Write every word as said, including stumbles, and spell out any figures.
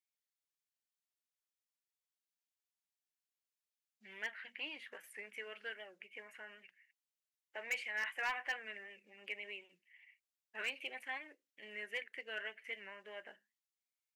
ما تخافيش، بس انتي برضه لو جيتي مثلا، طب ماشي انا هحسبها مثلا من من جانبين. لو انتي مثلا نزلتي جربتي الموضوع ده